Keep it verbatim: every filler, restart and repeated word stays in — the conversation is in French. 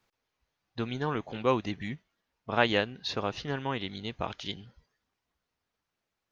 Dominant le combat au début, Bryan sera finalement éliminé par Gene.